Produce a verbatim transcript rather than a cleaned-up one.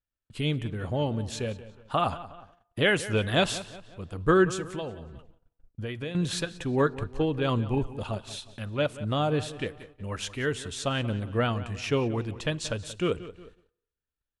He came to their home and said, "Ha, there's the nest, but the birds are flown." They then set to work to pull down both the huts, and left not a stick, nor scarce a sign on the ground to show where the tents had stood.